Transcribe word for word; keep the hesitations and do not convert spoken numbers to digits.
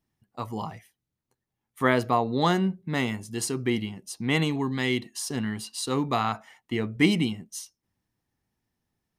of life. For as by one man's disobedience many were made sinners, so by the obedience